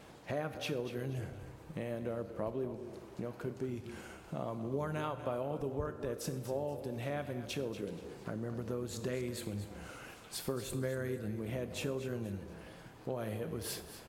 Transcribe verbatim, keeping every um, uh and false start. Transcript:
have children and are probably, you know, could be um, worn out by all the work that's involved in having children. I remember those days when I was first married and we had children, and boy, it was